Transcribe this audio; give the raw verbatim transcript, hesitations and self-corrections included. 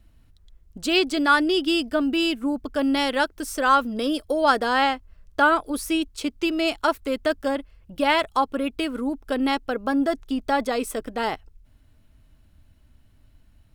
जे जनानी गी गंभीर रूप कन्नै रक्तस्राव नेईं होआ दा ऐ, तां उस्सी छित्तिमें हफ्ते तक्कर गैर आपरेटिव रूप कन्नै प्रबंधत कीता जाई सकदा ऐ।